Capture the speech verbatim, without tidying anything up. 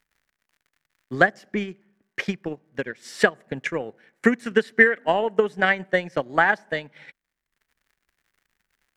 Let's be people that are self-controlled. Fruits of the Spirit, all of those nine things. The last thing,